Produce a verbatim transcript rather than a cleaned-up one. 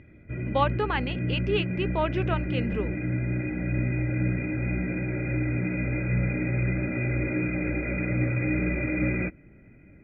বর্তমানে এটি একটি পর্যটন কেন্দ্র।